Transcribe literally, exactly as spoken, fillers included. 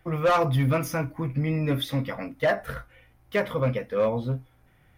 Boulevard du vingt-cinq août mille neuf cent quarante-quatre, quatre-vingt-quatorze